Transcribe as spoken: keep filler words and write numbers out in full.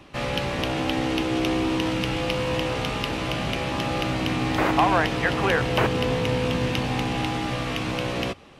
All right, you're clear.